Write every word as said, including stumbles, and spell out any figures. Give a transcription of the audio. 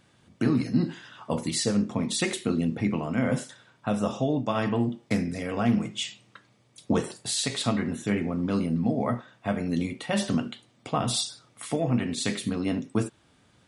billion of the seven point six billion people on Earth have the whole Bible in their language, with six hundred thirty-one million more having the New Testament, plus four hundred six million with